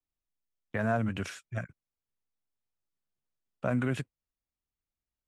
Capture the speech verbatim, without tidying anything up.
Genel müdür. Yani ben grafik